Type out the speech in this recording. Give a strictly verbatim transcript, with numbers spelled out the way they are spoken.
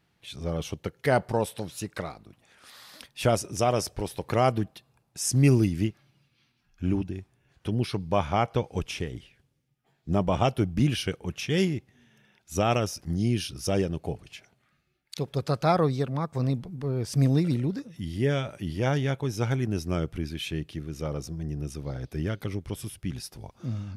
Зараз що таке просто всі крадуть. Зараз, зараз просто крадуть сміливі люди, тому що багато очей. Набагато більше очей зараз, ніж за Януковича. Тобто Татаров, Єрмак, вони сміливі люди? Я, я якось взагалі не знаю прізвища, які ви зараз мені називаєте. Я кажу про суспільство. Mm.